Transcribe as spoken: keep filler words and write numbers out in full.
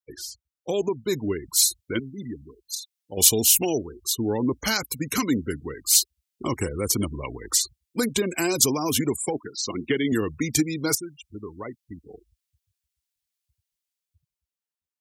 All the bigwigs, then mediumwigs, also smallwigs who are on the path to becoming bigwigs. Okay, that's enough about wigs. LinkedIn Ads allows you to focus on getting your B two B message to the right people.